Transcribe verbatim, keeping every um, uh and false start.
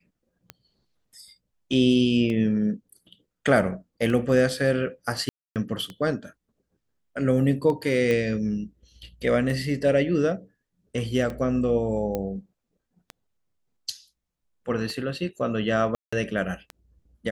Y mm, claro, él lo puede hacer así por su cuenta. Lo único que, mm, que va a necesitar ayuda es ya cuando, por decirlo así, cuando ya va a declarar.